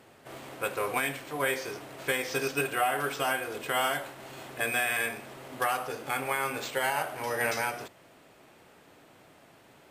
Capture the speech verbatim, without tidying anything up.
But the winch faces, faces the driver's side of the truck, and then brought the unwound the strap, and we're going to mount the